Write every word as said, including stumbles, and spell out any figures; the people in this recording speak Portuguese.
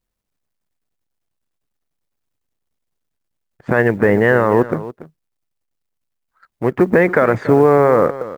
Saindo bem, né, na luta. Muito bem, cara. Sua